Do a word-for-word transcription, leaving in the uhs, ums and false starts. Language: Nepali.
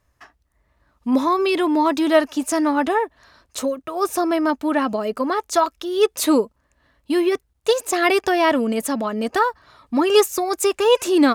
म मेरो मोड्युलर किचन अर्डर छोटो समयमा पुरा भएकोमा चकित छु। यो यति चाँडै तयार हुनेछ भन्ने त मैले सोचेकै थिइनँ!